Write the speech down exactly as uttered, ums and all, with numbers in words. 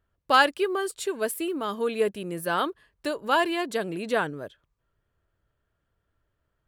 پارکہِ منٛز چھُ وسیع ماحولیٲتی نظام تہٕ واریاہ جنگلی جانور۔